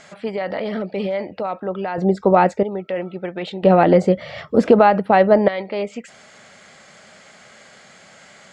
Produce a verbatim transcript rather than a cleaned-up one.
काफ़ी ज़्यादा यहाँ पे हैं, तो आप लोग लाजमी इसको वाच करें मिड टर्म की प्रिपरेशन के हवाले से। उसके बाद फाइव वन नाइन का ये सिक्स